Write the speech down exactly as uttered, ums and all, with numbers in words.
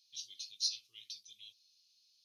which had separated the North